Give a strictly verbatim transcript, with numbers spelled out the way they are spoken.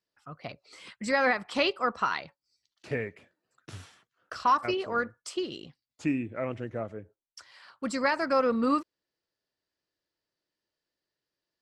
Okay. Would you rather have cake or pie? Cake. Coffee Absolutely. Or tea? Tea. I don't drink coffee. Would you rather go to a movie